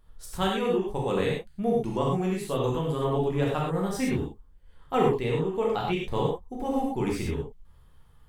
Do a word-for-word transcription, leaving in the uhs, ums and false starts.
স্থানীয় লোকসকলে মোক দুবাহু মেলি স্বাগতম জনাব বুলি আশা কৰা নাছিলোঁ আৰু তেওঁলোকৰ আতিথ্য উপভোগ কৰিছিলোঁ।